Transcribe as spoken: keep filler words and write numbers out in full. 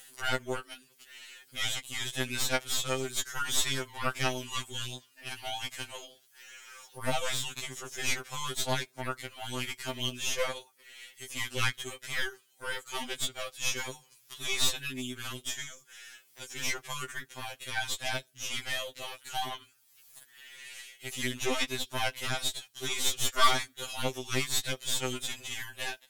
Brad Wortman. Music used in this episode is courtesy of Mark Allen Woodwell and Molly Knoll. We're always looking for fisher poets like Mark and Molly to come on the show. If you'd like to appear or have comments about the show, please send an email to the Fisher Poetry Podcast at gmail dot com. If you enjoyed this podcast, please subscribe to all the latest episodes into your net.